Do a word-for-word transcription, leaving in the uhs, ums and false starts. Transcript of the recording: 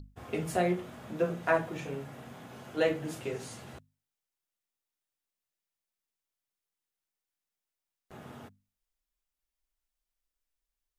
inside the air cushion, like this case.